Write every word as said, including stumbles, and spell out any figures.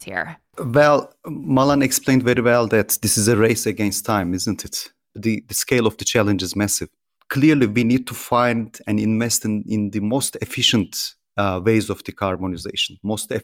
here? Well, Malan explained very well that this is a race against time, isn't it? The, the scale of the challenge is massive. Clearly, we need to find and invest in, in the most efficient uh, ways of decarbonization, most